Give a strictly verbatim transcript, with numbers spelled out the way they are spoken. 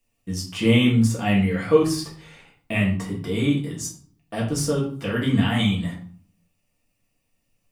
is James. I'm your host, and today is episode thirty-nine.